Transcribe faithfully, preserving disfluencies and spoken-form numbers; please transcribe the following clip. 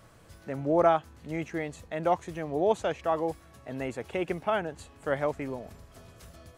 then water, nutrients and oxygen will also struggle, and these are key components for a healthy lawn.